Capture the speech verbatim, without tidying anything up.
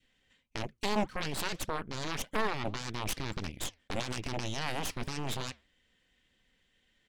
It increases export dollars earned by those companies. Money can be used for things like